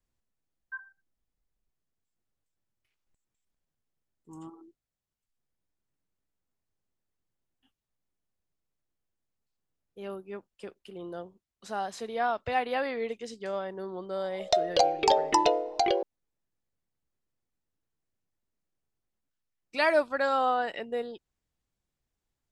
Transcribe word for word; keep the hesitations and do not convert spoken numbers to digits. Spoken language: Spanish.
Mm, Digo, qué, qué- qué lindo. O sea, sería, pegaría vivir, qué sé yo, en un mundo de estudio Ghibli por ahí. Claro, pero en el,